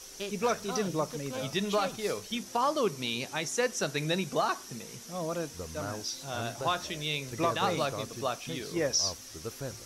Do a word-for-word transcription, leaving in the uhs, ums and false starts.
He blocked. He didn't block me though. He didn't block you. He followed me. I said something, then he blocked me. Oh, what a dumbass. Uh, Hua Chunying did not block me, but blocked you. Yes.